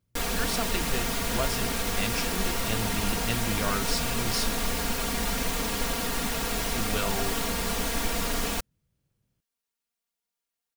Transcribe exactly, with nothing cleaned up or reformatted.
Here's something that wasn't mentioned in the N B R C's, if you will,